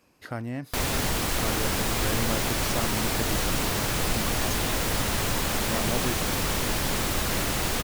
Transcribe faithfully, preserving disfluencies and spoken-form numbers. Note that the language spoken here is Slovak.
dýchanie.